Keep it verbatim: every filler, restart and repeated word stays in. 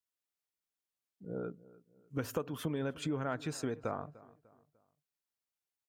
ve statusu nejlepšího hráče světa.